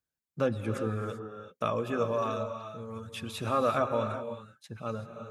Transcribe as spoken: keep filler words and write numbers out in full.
那你就是打游戏的话，呃，其实其他的爱好呢？其他的。